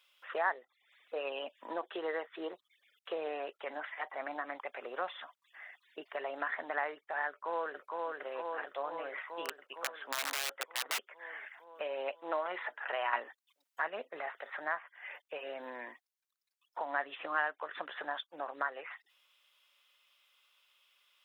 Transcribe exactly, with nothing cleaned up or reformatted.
social. Eh, no quiere decir que, que no sea tremendamente peligroso y que la imagen del adicto al alcohol, alcohol, de cartones y, y consumiendo Tetrabric eh, no es real, ¿vale? Las personas eh, con adicción al alcohol son personas normales